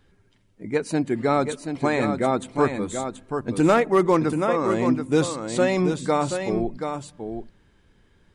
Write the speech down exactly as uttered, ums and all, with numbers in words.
It gets into God's gets into plan, God's, God's, plan purpose. God's purpose. And tonight we're going to, tonight find, we're going to this find same this gospel, same gospel